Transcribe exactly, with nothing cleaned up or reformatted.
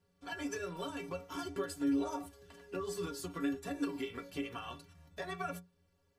Many didn't like, but I personally loved. There was also the Super Nintendo game that came out, and even if